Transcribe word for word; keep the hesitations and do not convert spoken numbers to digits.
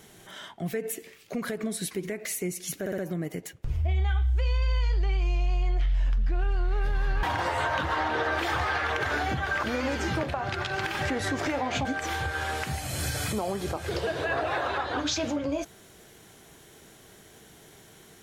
En fait, concrètement, ce spectacle, c'est ce qui se passe dans ma tête. Ne me dites pas que souffrir en chant. Non, on le dit pas. Bouchez-vous le nez.